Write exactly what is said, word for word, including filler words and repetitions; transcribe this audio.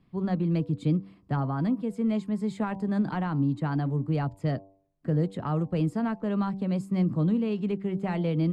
bulunabilmek için davanın kesinleşmesi şartının aranmayacağına vurgu yaptı. Kılıç, Avrupa İnsan Hakları Mahkemesi'nin konuyla ilgili kriterlerinin